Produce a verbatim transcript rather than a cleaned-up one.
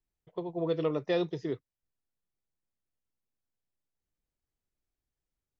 El juego como que te lo plantea de un principio.